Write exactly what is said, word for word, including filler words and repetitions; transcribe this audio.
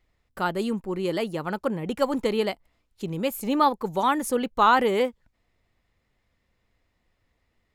கதையும் புரியல, எவனுக்கும் நடிக்கவும் தெரியல. இனிமே சினிமாவுக்கு வான்னு சொல்லிப் பாரு.